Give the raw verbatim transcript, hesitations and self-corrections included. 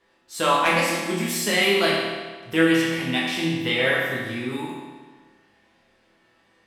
So I guess would you say like there is a connection there for you